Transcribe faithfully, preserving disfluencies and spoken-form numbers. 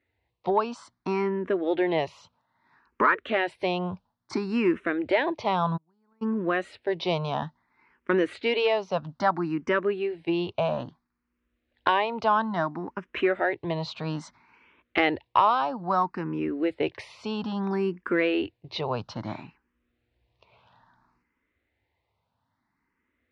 Voice in the Wilderness, broadcasting to you from downtown Wheeling, West Virginia, from the studios of W W V A. I'm Dawn Noble of Pure Heart Ministries, and I welcome you with exceedingly great joy today.